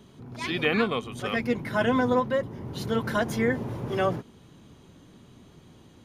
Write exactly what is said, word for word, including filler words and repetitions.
See, Daniel knows what's like up. I could cut him a little bit, just little cuts here, you know.